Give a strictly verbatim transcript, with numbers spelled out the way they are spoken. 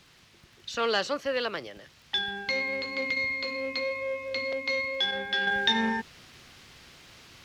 Son las once de la mañana.